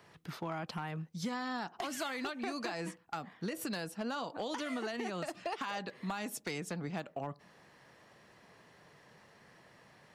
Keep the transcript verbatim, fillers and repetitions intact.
before our time. Yeah. Oh, sorry, not you guys. Um, listeners, hello. Older millennials had MySpace and we had Orkut.